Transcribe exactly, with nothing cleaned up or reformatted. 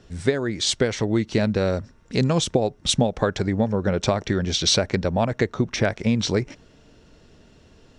Very special weekend, uh, in no small, small part to the woman we're going to talk to here in just a second, uh, Monica Kupchak Ainsley.